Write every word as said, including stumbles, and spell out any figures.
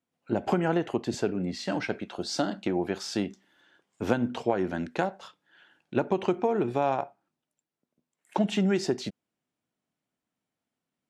la première lettre aux Thessaloniciens, au chapitre cinq et au verset vingt-trois et vingt-quatre, l'apôtre Paul va continuer cette idée.